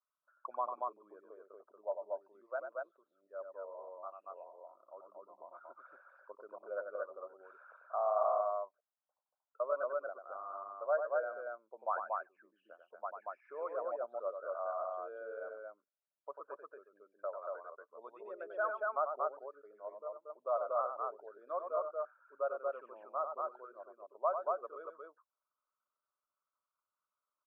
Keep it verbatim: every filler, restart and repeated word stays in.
Командує подавав Ювентус, я про нашого аудіозного спортивного директора говорю. Але не це. Давайте по матчу більше. Що я можу сказати? По статистиці цікаво. Володіння м'ячем на користь Фейнорда, удари на користь Фейнорда, удари за Шуму на користь Фейнорда. Лазio забив